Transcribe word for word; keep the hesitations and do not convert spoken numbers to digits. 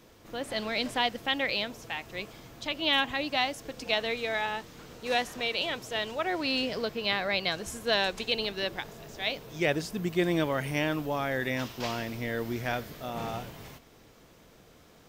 And we're inside the Fender Amps factory, checking out how you guys put together your uh, U S made amps. And what are we looking at right now? This is the beginning of the process, right? Yeah, this is the beginning of our hand-wired amp line here. We have uh,